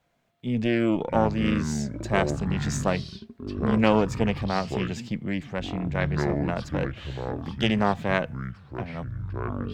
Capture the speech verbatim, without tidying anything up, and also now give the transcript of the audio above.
you do all these tests and you just like, you know it's going to come out, so you just keep refreshing and drive yourself nuts, but getting off at, I don't know,